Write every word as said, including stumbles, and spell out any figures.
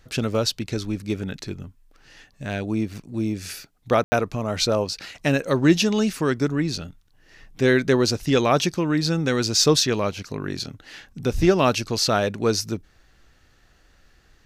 of us because we've given it to them. Uh, we've we've brought that upon ourselves, and originally for a good reason. There there was a theological reason, there was a sociological reason. The theological side was the